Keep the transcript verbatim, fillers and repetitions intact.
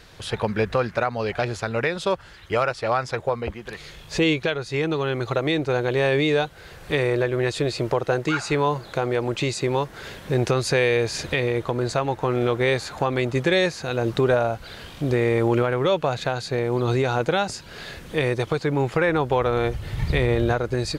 Se completó el tramo de calle San Lorenzo y ahora se avanza en Juan veintitrés. Sí, claro, siguiendo con el mejoramiento de la calidad de vida, eh, la iluminación es importantísimo, cambia muchísimo, entonces eh, comenzamos con lo que es Juan veintitrés, a la altura de Boulevard Europa, ya hace unos días atrás. Eh, después tuvimos un freno por eh, la,